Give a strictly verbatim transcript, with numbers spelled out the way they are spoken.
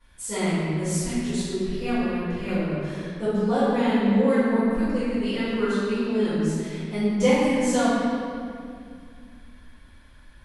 Saying, the spectres grew paler and paler, the blood ran more and more quickly through the Emperor's weak limbs, and Death himself